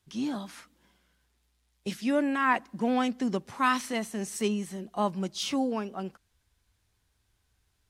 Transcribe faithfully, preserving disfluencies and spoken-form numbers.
Give. If you're not going through the processing season of maturing,